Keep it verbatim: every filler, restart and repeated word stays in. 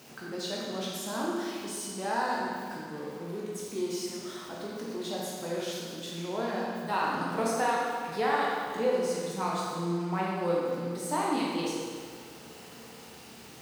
когда человек может сам из себя как бы выдать песню, а тут ты, получается, поешь что-то чужое. Да, ну просто я трезво себе признала, что мое написание песни